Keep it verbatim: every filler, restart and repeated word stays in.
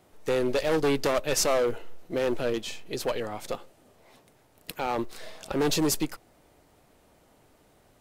then the L D dot S O man page is what you're after. Um, I mentioned this because